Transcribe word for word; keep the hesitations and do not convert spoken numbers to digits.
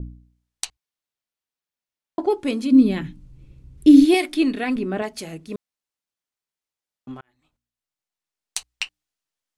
Ko penjinia iyer kin rangi marachar gi mane.